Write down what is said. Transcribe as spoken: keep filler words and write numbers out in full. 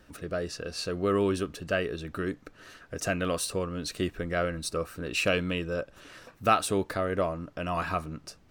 monthly basis. So we're always up to date as a group, attending lots of tournaments, keeping going and stuff. And it's shown me that that's all carried on, and I haven't.